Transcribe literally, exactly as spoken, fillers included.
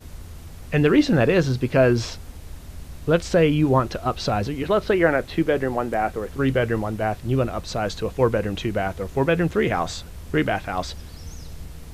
And the reason that is is because let's say you want to upsize it. Let's say you're in a two bedroom, one bath, or a three bedroom, one bath, and you want to upsize to a four bedroom, two bath, or four bedroom, three house, three bath house.